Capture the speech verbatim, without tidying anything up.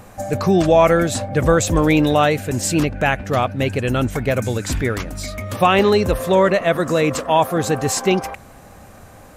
The cool waters, diverse marine life, and scenic backdrop make it an unforgettable experience. Finally, the Florida Everglades offers a distinct